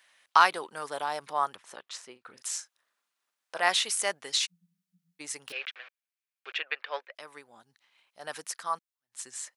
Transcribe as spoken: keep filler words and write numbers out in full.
I don't know that I am fond of such secrets. But as she said this, she's engagement, which had been told to everyone, and of its consequences.